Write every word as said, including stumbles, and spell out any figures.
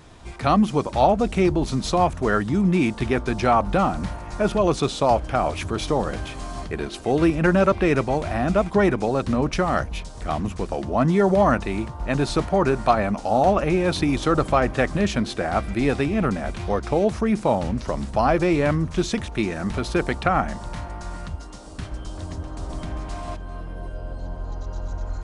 Comes with all the cables and software you need to get the job done, as well as a soft pouch for storage. It is fully internet updatable and upgradable at no charge. Comes with a one-year warranty and is supported by an all A S E certified technician staff via the internet or toll-free phone from five A M to six P M Pacific Time.